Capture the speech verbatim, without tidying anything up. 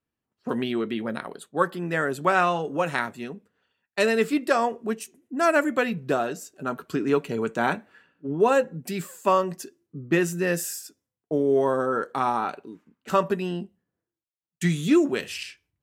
For me, it would be when I was working there as well, what have you. And then if you don't, which not everybody does, and I'm completely okay with that, what defunct business or uh, company do you wish